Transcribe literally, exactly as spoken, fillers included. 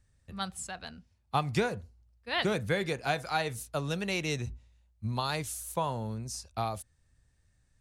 month seven? I'm good. Good. Good. Very good. I've I've eliminated my phones uh,